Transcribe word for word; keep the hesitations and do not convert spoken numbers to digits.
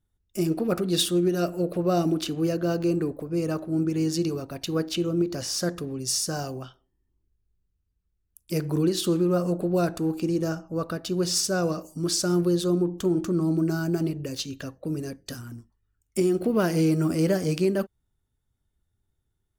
Enkuba tugisuubira okubaamu kibuyaga agenda okubeera ku mbiro eziri wakati wa kilomita ssatu buli ssaawa. Eggulu lisuubirwa okubwatuukirira wakati w'essaawa omusanvu ez'omu ttuntu n'omunaana n'eddakiika kkumi na ttaano. Enkuba eno era egenda